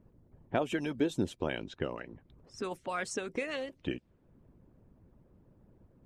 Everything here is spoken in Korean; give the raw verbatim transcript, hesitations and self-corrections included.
How's your new business plans going? So far, so good. Did